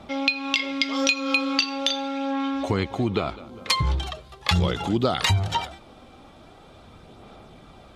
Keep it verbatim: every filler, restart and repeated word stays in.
Ko je kuda? Ko je kuda?